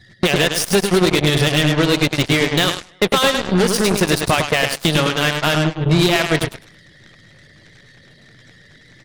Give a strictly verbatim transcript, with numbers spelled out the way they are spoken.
Yeah, that's that's really good news and really good to hear. Now, if I'm listening to this podcast, you know, and I'm, I'm the average